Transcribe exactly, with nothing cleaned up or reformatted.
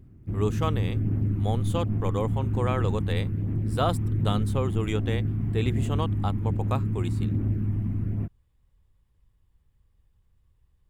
ৰোশনে মঞ্চত প্ৰদৰ্শন কৰাৰ লগতে জাষ্ট ডান্সৰ জৰিয়তে টেলিভিছনত আত্মপ্ৰকাশ কৰিছিল।